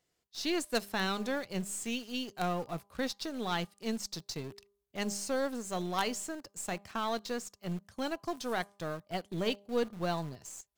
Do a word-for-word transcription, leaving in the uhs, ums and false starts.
She is the founder and C E O of Christian Life Institute and serves as a licensed psychologist and clinical director at Lakewood Wellness.